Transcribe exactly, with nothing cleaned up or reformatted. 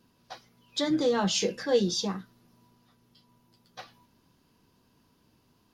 真的要雪克一下